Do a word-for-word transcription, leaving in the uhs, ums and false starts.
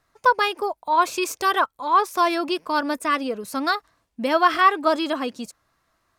तपाईँको अशिष्ट र असहयोगी कर्मचारीहरूसँग व्यवहार गरिरहेकी छु।